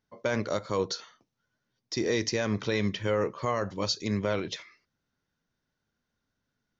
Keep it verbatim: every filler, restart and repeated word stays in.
bank account. The A T M claimed her card was invalid.